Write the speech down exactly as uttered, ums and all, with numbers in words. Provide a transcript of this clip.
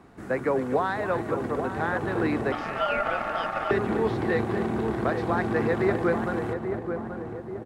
They go wide open from the time they leave. They individual stick, much like the heavy equipment. Heavy equipment.